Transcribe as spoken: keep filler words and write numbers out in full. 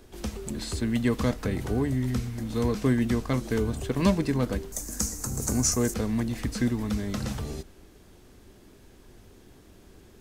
С видеокартой, ой, золотой видеокартой у вас все равно будет лагать, потому что это модифицированная игра.